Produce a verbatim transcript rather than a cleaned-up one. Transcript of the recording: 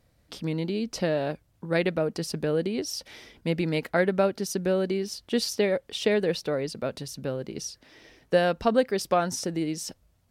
community to write about disabilities, maybe make art about disabilities, just share, share their stories about disabilities. The public response to these